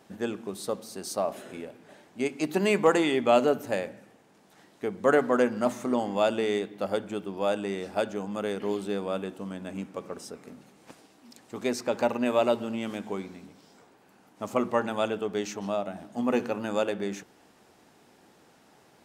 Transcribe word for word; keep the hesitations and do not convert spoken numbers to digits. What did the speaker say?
दिल को सबसे साफ़ किया। ये इतनी बड़ी इबादत है कि बड़े बड़े नफलों वाले, तहज्जुद वाले, हज उम्रे रोज़े वाले तुम्हें नहीं पकड़ सकेंगे, क्योंकि इसका करने वाला दुनिया में कोई नहीं। नफल पढ़ने वाले तो बेशुमार हैं, उम्रे करने वाले बेशुमार।